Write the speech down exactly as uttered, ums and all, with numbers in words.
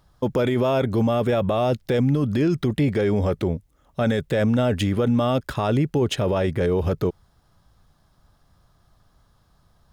પરિવાર ગુમાવ્યા બાદ તેમનું દિલ તૂટી ગયું હતું અને તેમના જીવનમાં ખાલીપો છવાઈ ગયો હતો.